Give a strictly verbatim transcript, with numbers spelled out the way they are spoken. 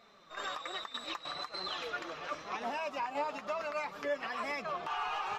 على الهادي على الهادي الدوري رايح فين على الهادي.